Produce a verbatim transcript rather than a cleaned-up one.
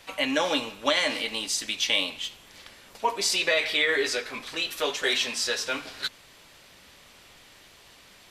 and knowing when it needs to be changed. What we see back here is a complete filtration system.